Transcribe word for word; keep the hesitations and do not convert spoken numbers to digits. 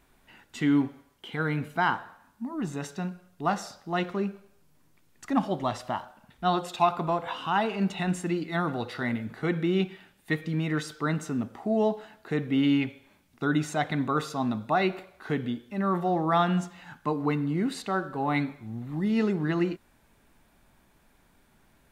Two, carrying fat. More resistant, less likely. It's gonna hold less fat. Now let's talk about high intensity interval training. Could be fifty meter sprints in the pool, could be thirty second bursts on the bike, could be interval runs. But when you start going really, really